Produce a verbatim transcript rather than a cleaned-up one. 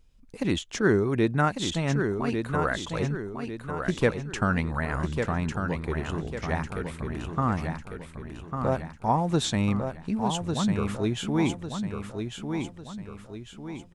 It is true, did not it stand true, quite did correctly. Not stand quite correctly. He kept turning round, trying to look at his little jacket from behind. But all the same, he was wonderfully sweet. Wonderfully sweet. Wonderfully sweet.